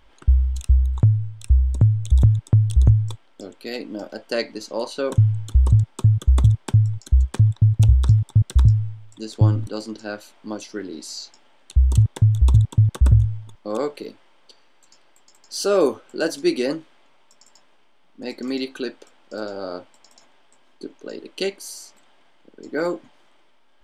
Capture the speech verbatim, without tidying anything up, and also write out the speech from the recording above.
Okay, now attack this also. This one doesn't have much release. Okay, so let's begin. Make a MIDI clip uh, to play the kicks. There we go.